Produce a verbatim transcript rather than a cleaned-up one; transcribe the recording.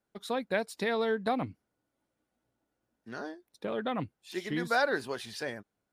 Looks like that's Taylor Dunham. No, it's Taylor Dunham. She can She's, do better, is what she's saying.